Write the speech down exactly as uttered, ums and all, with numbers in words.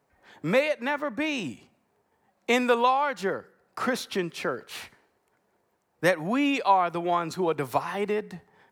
May it never be in the larger Christian church that we are the ones who are divided